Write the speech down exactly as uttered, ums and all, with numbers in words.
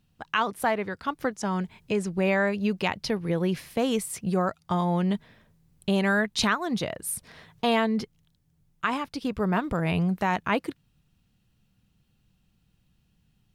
outside of your comfort zone is where you get to really face your own inner challenges. And I have to keep remembering that I could